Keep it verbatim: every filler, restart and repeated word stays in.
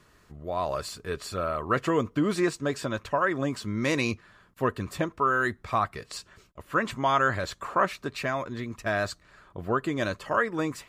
Wallace. It's uh, Retro Enthusiast makes an Atari Lynx Mini for contemporary pockets. A French modder has crushed the challenging task of working an Atari Lynx